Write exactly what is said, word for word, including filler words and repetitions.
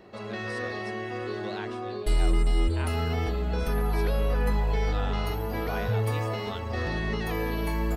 episodes will actually be out after this episode um, by at least a month.